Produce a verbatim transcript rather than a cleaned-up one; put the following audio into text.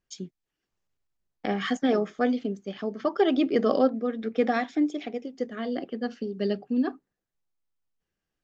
ماشي. آآ حاسة هيوفّر لي في مساحة، وبافكّر أجيب إضاءات برضه كده، عارفة أنتِ الحاجات اللي بتتعلّق كده في البلكونة؟